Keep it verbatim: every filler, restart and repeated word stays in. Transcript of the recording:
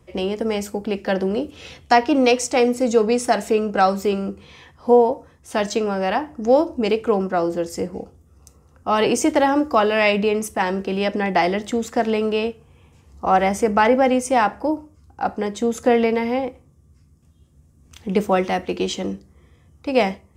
नहीं है तो मैं इसको क्लिक कर दूँगी, ताकि नेक्स्ट टाइम से जो भी सर्फिंग ब्राउजिंग हो, सर्चिंग वगैरह, वो मेरे क्रोम ब्राउज़र से हो। और इसी तरह हम कॉलर आईडी एंड स्पैम के लिए अपना डायलर चूज़ कर लेंगे और ऐसे बारी बारी से आपको अपना चूज़ कर लेना है डिफ़ॉल्ट एप्लीकेशन, ठीक है।